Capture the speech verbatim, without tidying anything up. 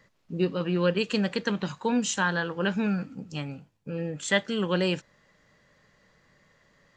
بيبقى بيوريك انك انت ما تحكمش على الغلاف من يعني من شكل الغلاف.